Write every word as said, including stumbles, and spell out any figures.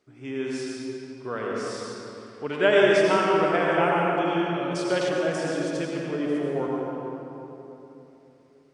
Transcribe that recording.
His grace. Well, today is time we have. I don't do uh, special messages typically for